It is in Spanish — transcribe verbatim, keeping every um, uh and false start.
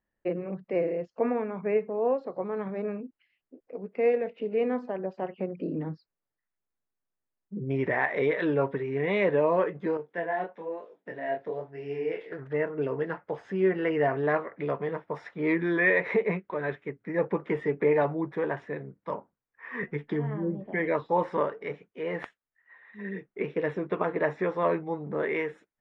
en ustedes. ¿Cómo nos ves vos o cómo nos ven ustedes los chilenos a los argentinos? Mira, eh, lo primero, yo trato, trato de ver lo menos posible y de hablar lo menos posible con argentinos porque se pega mucho el acento. Es que es Ah, muy mira. pegajoso, es, es, es el acento más gracioso del mundo, es